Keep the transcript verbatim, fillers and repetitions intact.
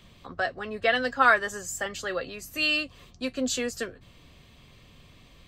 But when you get in the car, this is essentially what you see. You can choose to